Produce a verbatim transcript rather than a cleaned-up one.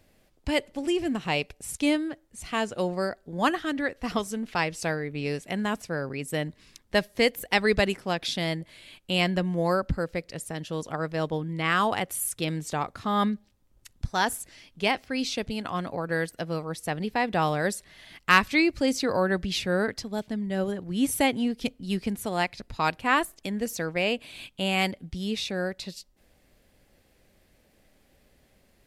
But believe in the hype. Skims has over one hundred thousand five-star reviews, and that's for a reason. The Fits Everybody collection and the More Perfect Essentials are available now at skims dot com. Plus, get free shipping on orders of over seventy-five dollars. After you place your order, be sure to let them know that we sent you. You can select podcast in the survey, and be sure to